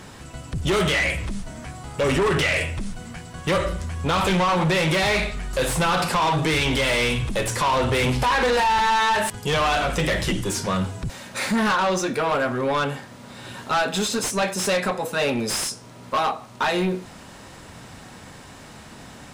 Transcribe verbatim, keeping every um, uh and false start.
You're gay. No, you're gay. You're nothing wrong with being gay. It's not called being gay. It's called being fabulous. You know what? I think I keep this one. How's it going, everyone? Uh, just, just like to say a couple things. Uh, I